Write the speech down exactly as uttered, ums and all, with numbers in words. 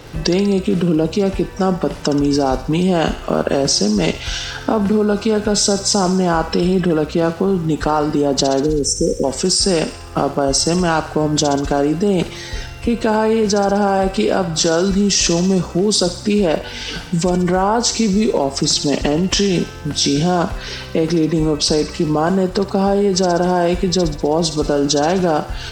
देंगे कि ढोलकिया कितना बदतमीज़ आदमी है। और ऐसे में अब ढोलकिया का सच सामने आते ही ढोलकिया को निकाल दिया जाएगा इसके ऑफिस से। अब ऐसे में आपको हम जानकारी दें कि कहा यह जा रहा है कि अब जल्द ही शो में हो सकती है वनराज की भी ऑफिस में एंट्री। जी हाँ, एक लीडिंग वेबसाइट की माने तो कहा यह जा रहा है कि जब बॉस बदल जाएगा